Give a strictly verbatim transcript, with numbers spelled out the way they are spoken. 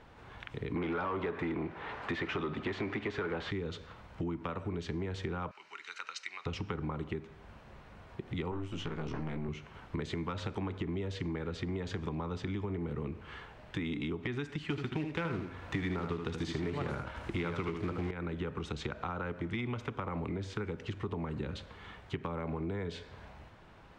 Ε, μιλάω για την, τις εξοδοτικές συνθήκες εργασίας που υπάρχουν σε μια σειρά από εμπορικά καταστήματα, σούπερ μάρκετ, για όλους τους εργαζομένους, με συμβάσεις ακόμα και μίας ημέρας ή μίας εβδομάδας ή λίγων ημερών, οι οποίες δεν στοιχειοθετούν καν τη δυνατότητα στη συνέχεια οι άνθρωποι που έχουν μια αναγκαία προστασία. Άρα, επειδή είμαστε παραμονές της εργατικής πρωτομαγιάς και παραμονές